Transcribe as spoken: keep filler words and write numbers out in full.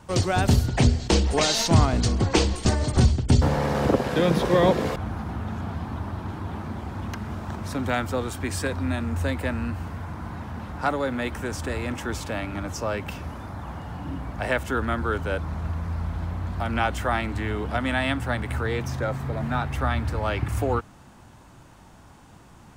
Was fine. Doing squirrel. Sometimes I'll just be sitting and thinking, how do I make this day interesting? And it's like, I have to remember that I'm not trying to, I mean, I am trying to create stuff, but I'm not trying to like force